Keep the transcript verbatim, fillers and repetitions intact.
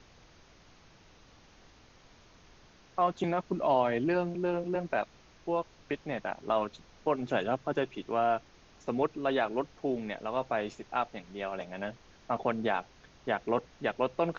เอาจริงนะคุณออยเรื่องเรื่องเรื่องแบบพวกฟิตเนสอะเราคนส่วนใหญ่ชอบเข้าใจผิดว่าสมมติเราอยากลดพุงเนี่ยเราก็ไปซิทอัพอย่างเดียวอะไรเงี้ยนะบางคนอยากอยากลดอยากลดต้น